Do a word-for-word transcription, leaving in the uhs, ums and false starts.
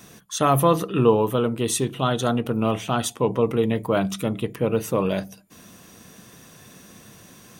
Safodd Lo fel ymgeisydd plaid annibynnol llais pobl Blaenau Gwent gan gipio'r etholaeth.